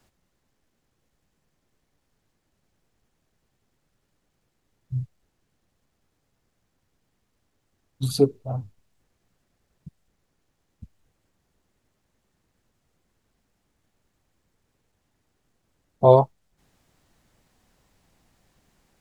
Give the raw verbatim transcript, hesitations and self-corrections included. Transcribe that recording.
بالظبط. اه.